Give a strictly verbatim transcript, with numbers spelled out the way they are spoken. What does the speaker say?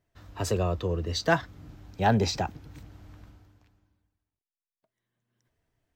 長谷川徹でした。ヤンでした。